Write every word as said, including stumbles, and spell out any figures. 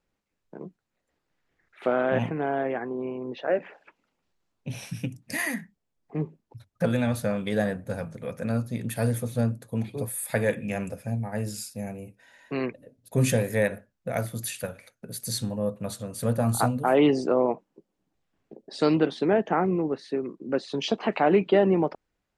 فاهم؟ اه. فاحنا يعني مش عارف. خلينا مثلا بعيد عن الذهب دلوقتي. انا دلوقتي مش عايز الفلوس مثلاً تكون محطوطه في حاجه جامده، فاهم؟ عايز يعني مم. تكون شغاله، عايز فلوس تشتغل. استثمارات مثلا، سمعت عن ع- سندر؟ عايز اه. ساندر سمعت عنه، بس بس مش هضحك عليك يعني، ما